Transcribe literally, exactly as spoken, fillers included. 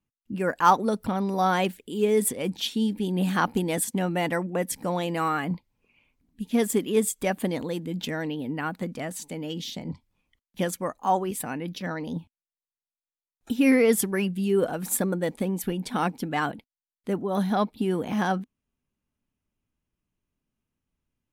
Your outlook on life is achieving happiness no matter what's going on, because it is definitely the journey and not the destination, because we're always on a journey. Here is a review of some of the things we talked about that will help you have